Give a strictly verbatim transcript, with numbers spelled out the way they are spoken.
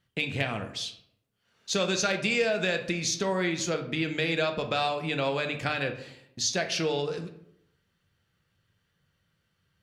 encounters. So this idea that these stories are being made up about, you know, any kind of sexual,